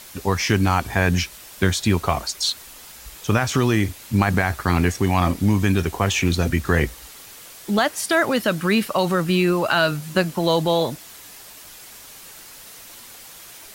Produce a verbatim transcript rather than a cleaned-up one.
or should not hedge their steel costs. So that's really my background. If we want to move into the questions, that'd be great. Let's start with a brief overview of the global